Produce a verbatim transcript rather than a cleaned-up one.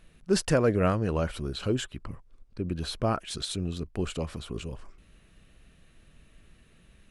This telegram he left with his housekeeper to be dispatched as soon as the post office was open.